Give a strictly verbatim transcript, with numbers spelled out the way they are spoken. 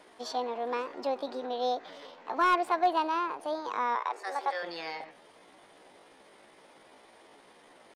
स्टेसनहरुमा ज्योति घिमिरे उहाँहरु सबैजना चाहिँ मतलब